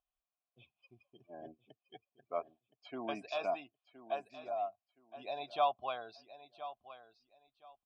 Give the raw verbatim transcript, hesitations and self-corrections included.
And about two weeks. As, as the two as, weeks, as the, uh, the N H L players, the N H L players, the N H L.